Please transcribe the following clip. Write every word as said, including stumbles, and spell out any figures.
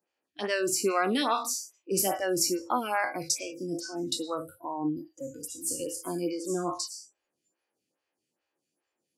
And those who are not is that those who are are taking the time to work on their businesses, and it is not